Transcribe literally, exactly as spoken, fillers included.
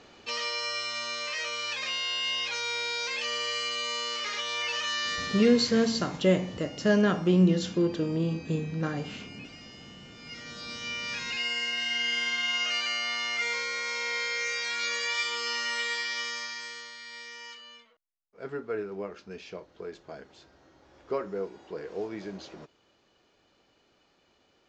Useless subject that turned out being useful to me in life. Everybody that works in this shop plays pipes. You've got to be able to play all these instruments.